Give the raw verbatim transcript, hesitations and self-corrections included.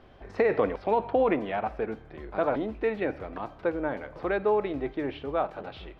生徒にその通りにやらせるっていう。だからインテリジェンスが全くないのよ。それ通りにできる人が正しい。